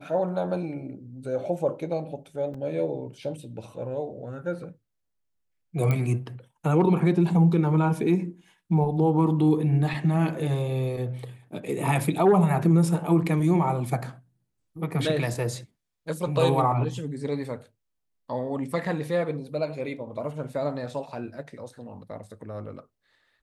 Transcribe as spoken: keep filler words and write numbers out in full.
نحاول نعمل زي حفر كده نحط فيها المية والشمس تبخرها وهكذا. جميل جدا. انا برضو من الحاجات اللي احنا ممكن نعملها، عارف ايه؟ موضوع برضو ان احنا آه آه، في الاول هنعتمد مثلا اول كام يوم على الفاكهه، الفاكهه بشكل ماشي. اساسي. افرض طيب ندور ما على، لقيتش في الجزيرة دي فاكهة، او الفاكهة اللي فيها بالنسبة لك غريبة، ما تعرفش هل فعلا هي صالحة للأكل أصلا ولا تعرف تاكلها ولا لا.